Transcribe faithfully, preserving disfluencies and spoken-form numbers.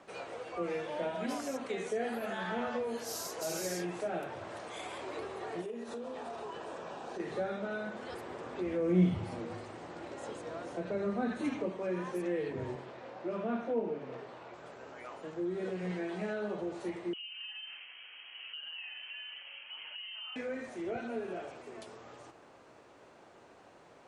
por el camino que te han animado a realizar. Y eso se llama heroísmo. Hasta los más chicos pueden ser héroes, los más jóvenes. Estuvieron engañados o se equivocaron. Héroes y van adelante.